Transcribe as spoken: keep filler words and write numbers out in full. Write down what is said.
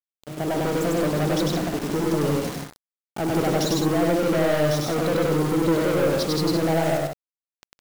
para la cabeza encontramos esta petición ante la posibilidad de que los autores del punto de oro se hubiesen trasladado